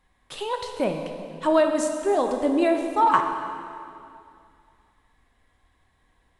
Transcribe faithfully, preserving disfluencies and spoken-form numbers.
Can't think how I was thrilled at the mere thought.